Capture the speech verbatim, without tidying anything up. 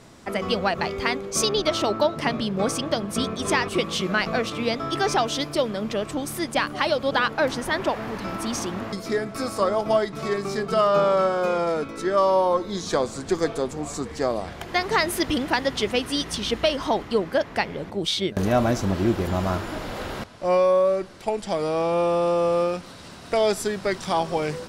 他在店外摆摊，细腻的手工堪比模型等级，一架却只卖二十元，一个小时就能折出四架，还有多达二十三种不同机型。以前至少要花一天，现在只要一小时就可以折出四架了。但看似平凡的纸飞机，其实背后有个感人故事。你要买什么礼物给妈妈？呃，通常呢，大概是一杯咖啡。